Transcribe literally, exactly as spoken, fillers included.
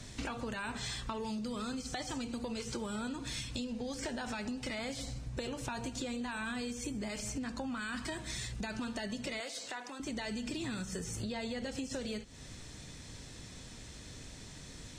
procurar ao longo do ano, especialmente no começo do ano, em busca da vaga em creche, pelo fato de que ainda há esse déficit na comarca da quantidade de creche para a quantidade de crianças. E aí a Defensoria